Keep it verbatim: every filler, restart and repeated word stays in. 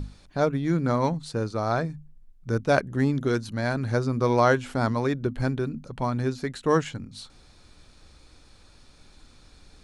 "How do you know," says I, "that that green goods man hasn't a large family dependent upon his extortions?"